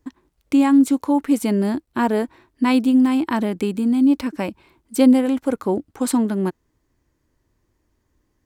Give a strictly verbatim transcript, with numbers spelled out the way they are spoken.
तियांझुखौ फेजेननो आरो नायदिंनाय आरो दैदेन्नायनि थाखाय जेनेरेलफोरखौ फसंदोंमोन।